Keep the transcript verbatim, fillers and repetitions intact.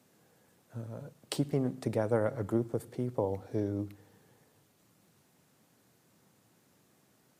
Uh, keeping together a group of people who